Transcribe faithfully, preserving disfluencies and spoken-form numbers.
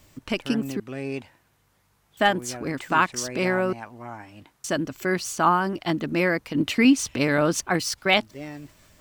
picking through blade. Fence so where fox right sparrows and the first song and American tree sparrows are scratching